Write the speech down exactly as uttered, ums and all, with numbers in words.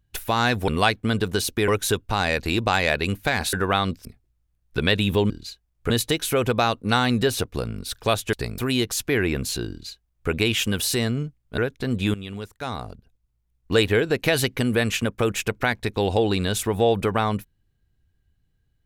five. Enlightenment of the spirits of piety by adding fasted around the medieval mystics wrote about nine disciplines, clustering three experiences, purgation of sin, merit, and union with God. Later, the Keswick Convention approach to practical holiness revolved around